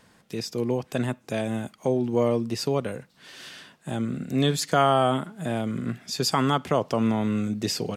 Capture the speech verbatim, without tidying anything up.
Och låten hette Old World Disorder. Um, nu ska um, Susanna prata om någon disorder.